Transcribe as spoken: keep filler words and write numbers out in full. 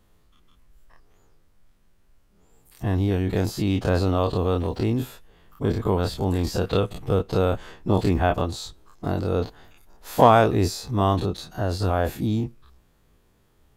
And here you can see it as an auto run dot inf with the corresponding setup, but uh, nothing happens. And the file is mounted as drive E.